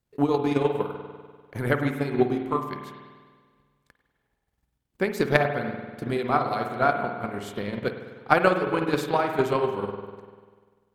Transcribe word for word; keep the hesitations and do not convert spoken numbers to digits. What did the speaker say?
will be over and everything will be perfect. Things have happened to me in my life that I don't understand, but I know that when this life is over,